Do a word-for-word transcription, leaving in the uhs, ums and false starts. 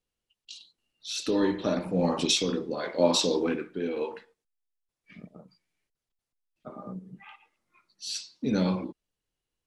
story platforms are sort of like also a way to build, uh, um, you know,